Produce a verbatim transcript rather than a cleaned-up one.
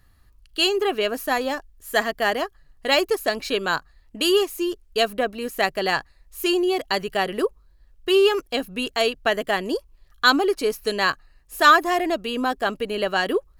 కేంద్ర వ్యవసాయ, సహకార, రైతు సంక్షేమ డిఎసి ఎఫ్డబ్ల్యూ శాఖల సీనియర్ అధికారులు పిఎంఎఫ్బిఐ పథకాన్ని అమలు చేస్తున్న సాధారణ బీమా కంపెనీల వారు